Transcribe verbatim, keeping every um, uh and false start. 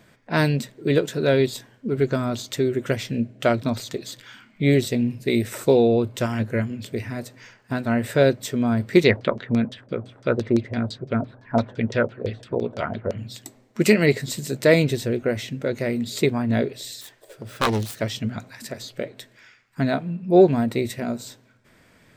And we looked at those with regards to regression diagnostics using the four diagrams we had, and I referred to my P D F document for further details about how to interpret those four diagrams. We didn't really consider the dangers of regression, but again, see my notes for further discussion about that aspect. And um, all my details